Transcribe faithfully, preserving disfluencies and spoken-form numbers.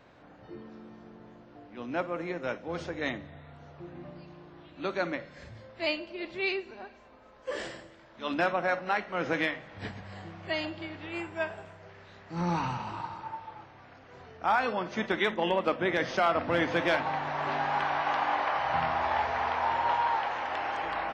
You'll never hear that voice again. Look at me. Thank you, Jesus. You'll never have nightmares again. Thank you, Jesus. I want you to give the Lord the biggest shout of praise again.